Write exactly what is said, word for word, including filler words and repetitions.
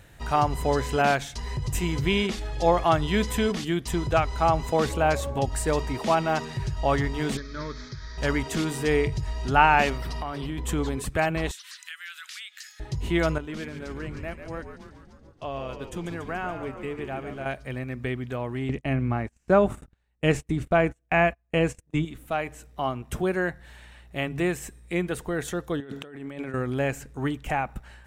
com forward slash TV or on YouTube, youtube.com forward slash Boxeo Tijuana. All your news and notes every Tuesday live on YouTube in Spanish. Every other week here on the Leave It in the Ring Network. Uh, the two-minute round with David Avila, Elena Baby Doll Reed, and myself. S D Fights at S D Fights on Twitter. And this, in the Square Circle, your thirty-minute or less recap